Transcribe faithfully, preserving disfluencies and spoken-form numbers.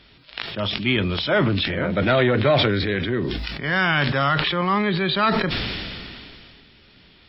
Just me and the servants here. But now your daughter's here, too. Yeah, Doc, so long as this octopus...